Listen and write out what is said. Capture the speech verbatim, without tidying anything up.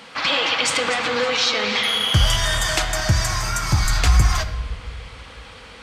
Pig is the revolution.